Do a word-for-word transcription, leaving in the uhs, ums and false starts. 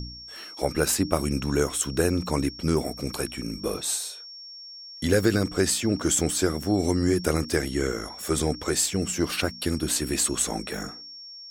remplacée par une douleur soudaine quand les pneus rencontraient une bosse. Il avait l'impression que son cerveau remuait à l'intérieur, faisant pression sur chacun de ses vaisseaux sanguins.